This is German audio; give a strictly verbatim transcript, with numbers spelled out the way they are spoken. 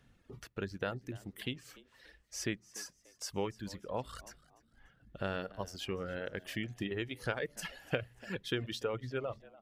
die Präsidentin vom K I F seit zweitausendacht. Äh, also schon äh, eine gefühlte Ewigkeit. Schön bist du da, Gisela.